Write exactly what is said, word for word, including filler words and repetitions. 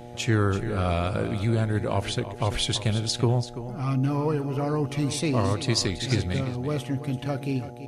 Your, uh, you entered Officer, Officers Candidate School? Uh, no, it was R O T C. R O T C, excuse me. Uh, Western Kentucky